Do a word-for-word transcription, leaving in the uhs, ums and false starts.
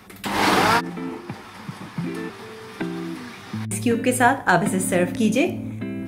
इस क्यूब के साथ आप इसे सर्व कीजिए।